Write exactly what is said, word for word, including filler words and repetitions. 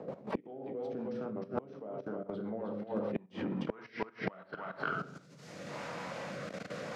The old Western term of bushwhacker was more and more into bushwhacker.